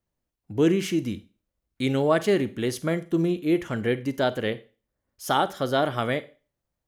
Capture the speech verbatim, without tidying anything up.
बरीशी दी. इनोवाचें रिप्लेसमँट तुमी eight hundred दितात रे? सात हजार हांवें